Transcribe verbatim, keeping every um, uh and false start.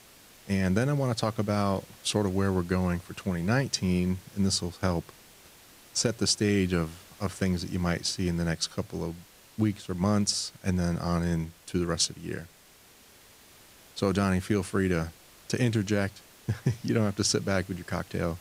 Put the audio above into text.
And then I want to talk about sort of where we're going for twenty nineteen, and this will help set the stage of, of things that you might see in the next couple of weeks or months, and then on into the rest of the year. So Johnny, feel free to, to interject. You don't have to sit back with your cocktail.